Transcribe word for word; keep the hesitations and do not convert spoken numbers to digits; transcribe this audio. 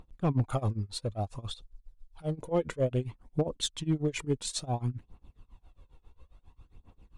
"Come, come," said Athos, "I am quite ready. What do you wish me to sign?"